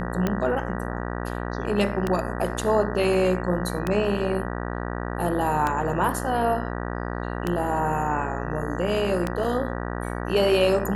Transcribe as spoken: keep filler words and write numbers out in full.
como un calorcito. Sí. Y le pongo achote, consomé, a la, a la masa, la moldeo y todo. Y ya llego como